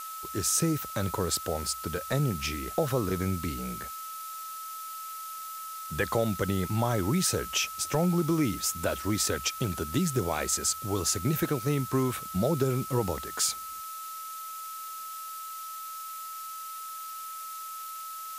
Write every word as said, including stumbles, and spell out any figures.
is safe and corresponds to the energy of a living being. The company My Research strongly believes that research into these devices will significantly improve modern robotics.